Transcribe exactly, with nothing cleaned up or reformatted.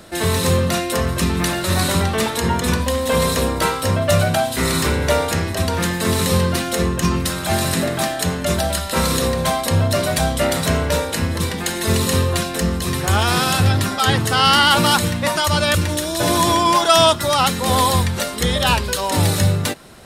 Caramba, estaba, estaba de puro coaco mirando